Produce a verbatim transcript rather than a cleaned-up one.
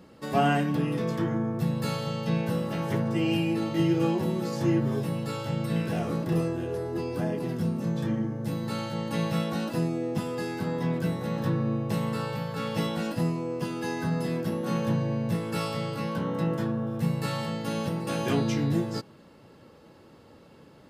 finally through, and fifteen below zero, get out of the little wagon too. Now don't you miss